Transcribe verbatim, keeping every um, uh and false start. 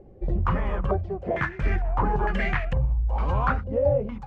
You can, but you can't get rid of me. Oh, yeah, he